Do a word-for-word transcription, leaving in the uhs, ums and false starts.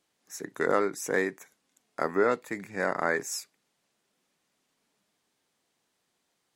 the girl said, averting her eyes.